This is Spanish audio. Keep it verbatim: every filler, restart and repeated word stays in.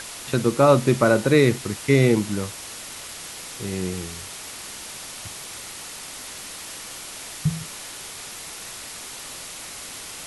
haya tocado T para tres, por ejemplo. Eh,